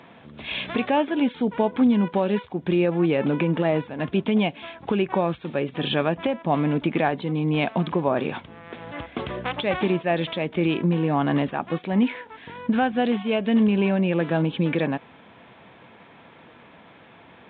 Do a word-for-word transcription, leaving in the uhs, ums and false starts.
Prikazali su popunjenu poresku prijavu jednog Engleza. Na pitanje koliko osoba izdržavate, pomenuti građanin je odgovorio: četiri zarez četiri miliona nezaposlenih, dva zarez jedan milion ilegalnih migranata.